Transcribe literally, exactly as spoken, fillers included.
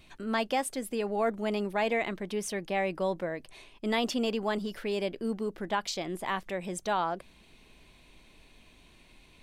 My guest is the award-winning writer and producer Gary Goldberg. In nineteen eighty-one, he created Ubu Productions after his dog.